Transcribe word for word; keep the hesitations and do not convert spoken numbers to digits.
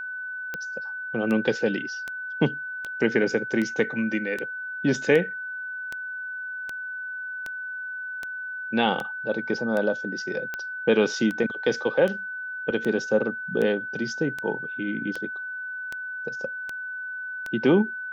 Está. Uno nunca es feliz. Prefiero ser triste con dinero. ¿Y usted? No, la riqueza no da la felicidad. Pero si tengo que escoger, prefiero estar eh, triste y pobre y, y rico. Ya está. ¿Y tú?